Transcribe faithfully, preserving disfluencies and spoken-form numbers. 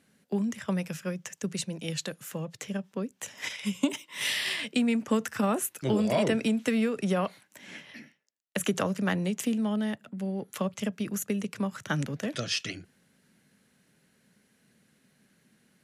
Und ich habe mega Freude, du bist mein erster Farbtherapeut in meinem Podcast. Oh, und wow. in dem Interview, ja, es gibt allgemein nicht viele Männer, die Farbtherapie-Ausbildung gemacht haben, oder? Das stimmt.